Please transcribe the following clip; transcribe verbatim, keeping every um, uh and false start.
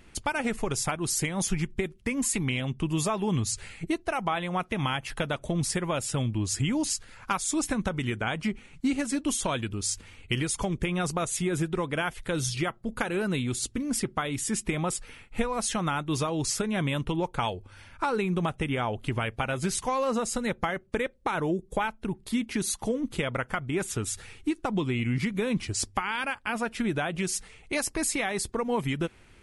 para reforçar o senso de pertencimento dos alunos e trabalham a temática da conservação dos rios, a sustentabilidade e resíduos sólidos. Eles contêm as bacias hidrográficas de Apucarana e os principais sistemas relacionados ao saneamento local. Além do material que vai para as escolas, a Sanepar preparou quatro kits com quebra-cabeças e tabuleiros gigantes para as atividades especiais promovidas